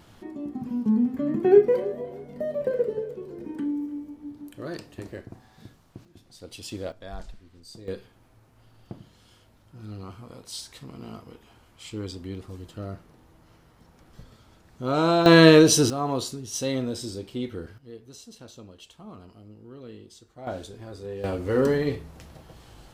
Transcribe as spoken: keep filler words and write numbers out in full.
All right, take care. Just let you see that back if you can see it. I don't know how that's coming out, but sure is a beautiful guitar. Uh, this is almost saying this is a keeper. It, this just has so much tone. I'm, I'm really surprised. It has a, a very